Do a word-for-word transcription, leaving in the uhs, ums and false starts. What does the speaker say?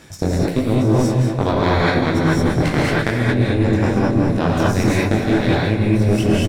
Aber